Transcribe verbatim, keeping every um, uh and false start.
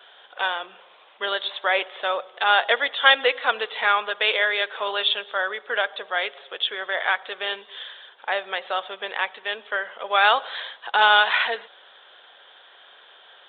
um, religious rights. So uh, every time they come to town, the Bay Area Coalition for Our Reproductive Rights, which we are very active in, I myself have been active in for a while, uh, has